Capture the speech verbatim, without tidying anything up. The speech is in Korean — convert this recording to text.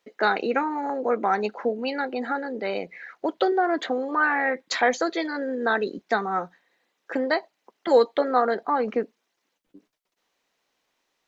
그러니까 이런 걸 많이 고민하긴 하는데 어떤 날은 정말 잘 써지는 날이 있잖아. 근데 또 어떤 날은 아, 이게